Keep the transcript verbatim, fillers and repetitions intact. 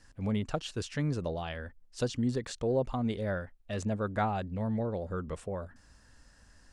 And when he touched the strings of the lyre, such music stole upon the air as never god nor mortal heard before.